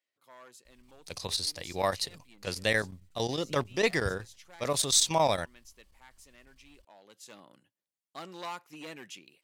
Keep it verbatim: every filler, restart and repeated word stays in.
the closest that you are to, because they're a little, they're bigger, but also smaller. That packs an energy all its own. Unlock the energy